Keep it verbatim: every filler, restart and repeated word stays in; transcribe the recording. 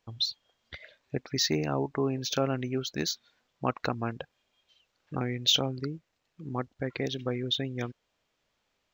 comes. Let me see how to install and use this mud command. Now install the mud package by using yum.